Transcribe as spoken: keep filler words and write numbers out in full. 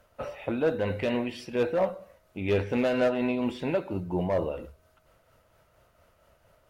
Teḥla-d amkan wis tlata gar tmanaɣin yumsen akk deg umaḍal.